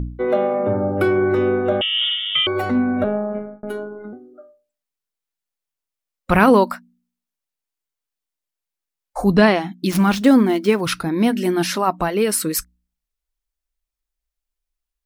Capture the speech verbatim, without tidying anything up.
Пролог. Худая, изможденная девушка медленно шла по лесу,